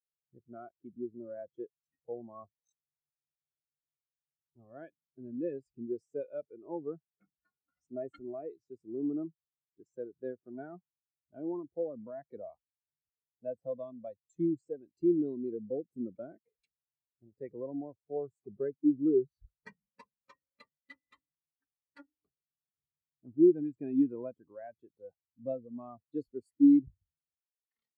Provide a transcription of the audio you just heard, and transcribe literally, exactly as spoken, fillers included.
If not, keep using the ratchet, pull them off. All right, and then this can just set up and over. It's nice and light. It's just aluminum. Just set it there for now. Now we want to pull our bracket off. That's held on by two seventeen millimeter bolts in the back. I'm going to take a little more force to break these loose. And for these, I'm just going to use an electric ratchet to buzz them off just for speed.